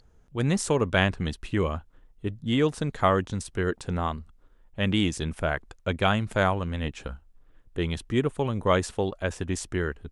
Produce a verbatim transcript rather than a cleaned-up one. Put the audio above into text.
When this sort of bantam is pure, it yields in courage and spirit to none, and is, in fact, a game fowl in miniature, being as beautiful and graceful as it is spirited.